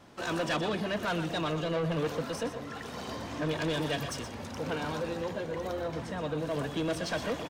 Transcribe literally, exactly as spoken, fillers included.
আমরা যাবো ওইখানে প্রাণ দিতে, মানুষজন ওখানে ওয়েট করতেছে। আমি আমি আমি দেখাচ্ছি ওখানে আমাদের এই নৌকায় বেরোনো হচ্ছে, আমাদের মোটামুটি টিম আছে সাথে।